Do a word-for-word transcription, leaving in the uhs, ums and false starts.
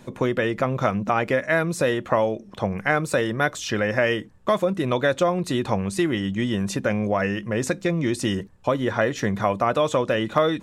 配備更強大嘅 M 四 Pro 同 M 四 Max 處理器。該款電腦嘅裝置同 Siri 語言設定為美式英語時，可以喺全球大多數地區